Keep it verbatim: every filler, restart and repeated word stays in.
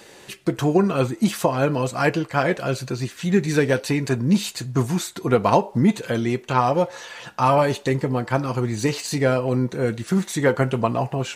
Ich betone, also ich vor allem aus Eitelkeit, also dass ich viele dieser Jahrzehnte nicht bewusst oder überhaupt miterlebt habe. Aber ich denke, man kann auch über die sechziger und äh, die fünfziger könnte man auch noch